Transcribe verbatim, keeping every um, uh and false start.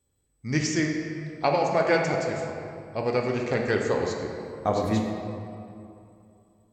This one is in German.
Nicht singen, aber auf Magenta T V. Aber da würde ich kein Geld für ausgeben. Aber wie,